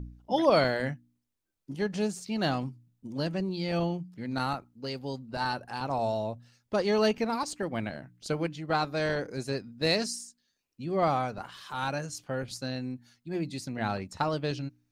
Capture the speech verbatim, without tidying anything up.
Or you're just, you know, living you. You're not labeled that at all, but you're like an Oscar winner. So would you rather, is it this? You are the hottest person. You maybe do some reality television.